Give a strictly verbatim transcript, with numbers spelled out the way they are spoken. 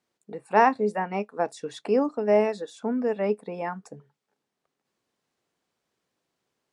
De fraach is dan ek wat soe skylge wêze sûnder rekreanten.